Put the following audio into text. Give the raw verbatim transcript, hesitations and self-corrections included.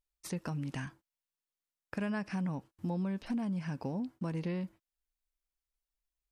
있을 겁니다. 그러나 간혹 몸을 편안히 하고 머리를